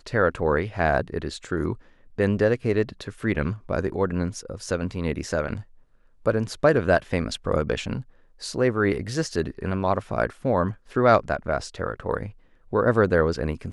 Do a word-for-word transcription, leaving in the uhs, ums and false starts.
territory had, it is true, been dedicated to freedom by the Ordinance of seventeen eighty-seven, but in spite of that famous prohibition, slavery existed in a modified form throughout that vast territory, wherever there was any